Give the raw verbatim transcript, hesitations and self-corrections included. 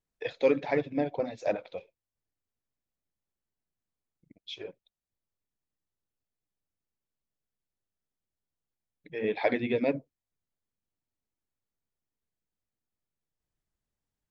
اختار انت حاجه في دماغك وانا هسالك. طيب ماشي. إيه، الحاجه دي جماد؟